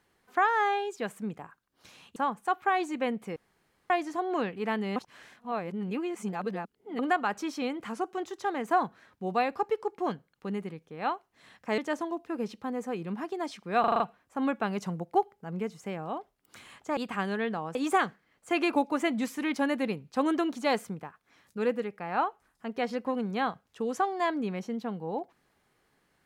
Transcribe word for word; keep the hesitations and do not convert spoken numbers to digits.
프라이즈였습니다. 그래서 서프라이즈 이벤트, 서프라이즈 선물이라는 정답 맞히신 다섯 분 추첨해서 모바일 커피 쿠폰 보내드릴게요. 가요일자 선곡표 게시판에서 이름 확인하시고요. 선물방에 정보 꼭 남겨주세요. 자, 이 단어를 넣어서 이상 세계 곳곳의 뉴스를 전해드린 정은동 기자였습니다. 노래 들을까요? 함께 하실 곡은요, 조성남님의 신청곡